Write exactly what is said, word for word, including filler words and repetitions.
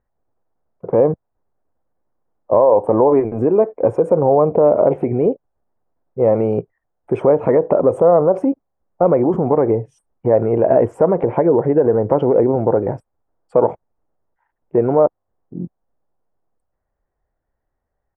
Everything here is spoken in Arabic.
فاهم؟ اه، فاللي هو بينزل لك اساسا هو انت ألف جنيه يعني، في شويه حاجات. بس انا عن نفسي انا ما اجيبوش من بره جاهز يعني. لا، السمك الحاجه الوحيده اللي ما ينفعش اجيبه من بره جاهز صراحه. لان هما